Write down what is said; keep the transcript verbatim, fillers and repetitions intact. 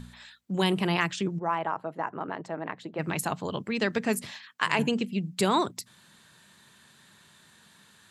when can I actually ride off of that momentum and actually give myself a little breather? Because I think if you don't